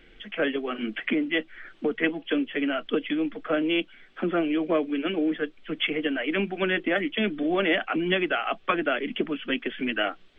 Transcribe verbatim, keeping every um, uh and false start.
지켜하려고 하는, 특히 이제 뭐 대북 정책이나 또 지금 북한이 항상 요구하고 있는 오이사 조치 해제나 이런 부분에 대한 일종의 무언의 압력이다, 압박이다 이렇게 볼 수가 있겠습니다.